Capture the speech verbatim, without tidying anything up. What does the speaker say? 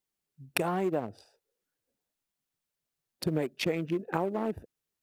guide us to make change in our life